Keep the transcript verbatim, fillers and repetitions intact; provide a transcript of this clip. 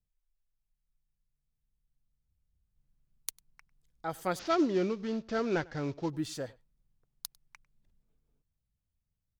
Afasa mmienu bi ntam na kanko bi hyɛ.